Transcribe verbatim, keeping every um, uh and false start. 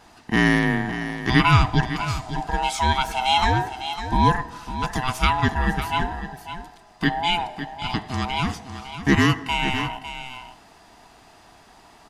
Eh, era un compromiso decidido por establecer una organización también a las ciudadanías, pero que